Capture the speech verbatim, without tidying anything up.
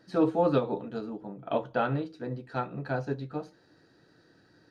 zur Vorsorgeuntersuchung, auch dann nicht, wenn die Krankenkasse die Kosten